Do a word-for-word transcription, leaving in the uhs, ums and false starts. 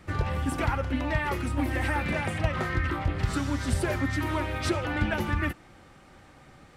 It's gotta be now, cause we can have that later. So what you say, but you ain't showing me nothing if